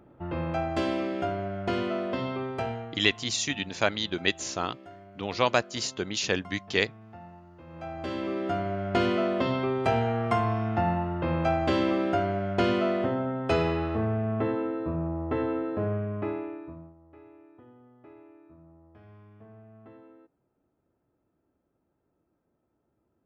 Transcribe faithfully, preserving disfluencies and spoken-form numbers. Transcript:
Il est issu d'une famille de médecins, dont Jean-Baptiste Michel Buquet,